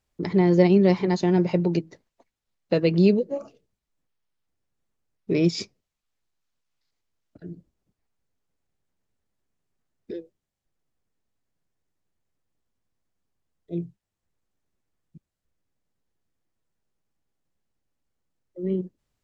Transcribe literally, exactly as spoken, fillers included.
احنا زارعين ريحان عشان انا بحبه جدا، فبجيبه. ماشي. م- م- تمام.